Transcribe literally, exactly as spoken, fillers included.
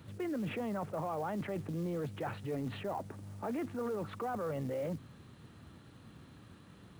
spin the machine off the highway and tread for the nearest Just Jeans shop. I get to the little scrubber in there,